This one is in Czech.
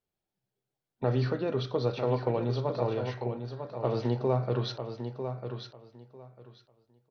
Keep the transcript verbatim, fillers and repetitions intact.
Na východě Rusko začalo kolonizovat Aljašku a vznikla Ruska.